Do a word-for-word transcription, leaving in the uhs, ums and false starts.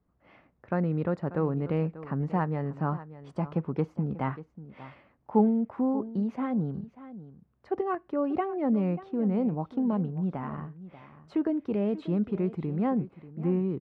그런 의미로 저도 오늘을 감사하면서 시작해 보겠습니다. 공구이사 님, 초등학교 일 학년을 키우는 워킹맘입니다. 출근길에 지엠피를 들으면 늘